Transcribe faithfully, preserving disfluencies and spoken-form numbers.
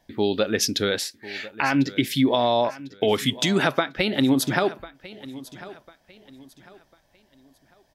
people that listen to us. And if you are, or if you do have back pain and you want some help,